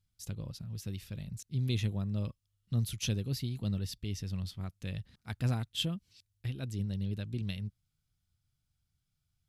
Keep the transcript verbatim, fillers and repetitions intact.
questa cosa, questa differenza. Invece quando non succede così, quando le spese sono fatte a casaccio, l'azienda inevitabilmente